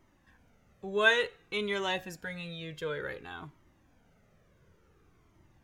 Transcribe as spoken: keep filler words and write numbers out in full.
What in your life is bringing you joy right now?